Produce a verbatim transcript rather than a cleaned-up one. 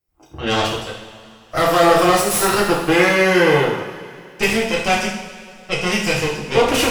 אני ממש רוצה. אבל אז נצטרך לדבר. תכף, אתה תצטרך לדבר. לא פשוט.